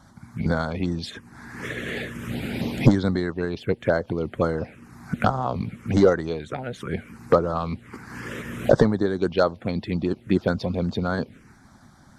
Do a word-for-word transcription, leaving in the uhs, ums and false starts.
Uh, he's he's going to be a very spectacular player. Um, he already is, honestly. But um, I think we did a good job of playing team de- defense on him tonight.